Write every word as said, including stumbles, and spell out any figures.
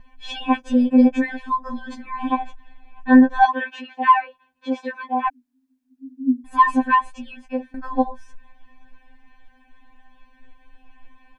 She had taken a dreadful clue to her head, and the poplar tree fairy, just over there. Sassafras tea is good for colds.